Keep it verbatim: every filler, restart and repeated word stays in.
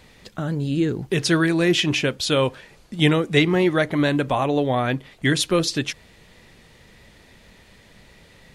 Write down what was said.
on you. It's a relationship. So, you know, they may recommend a bottle of wine. You're supposed to try